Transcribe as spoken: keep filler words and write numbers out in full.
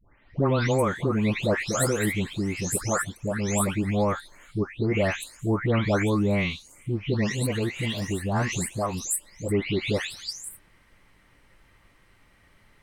More and more, including insights to other agencies and departments that may want to do more with data. We're joined by Will Yang. He's been an innovation and design consultant at H H S.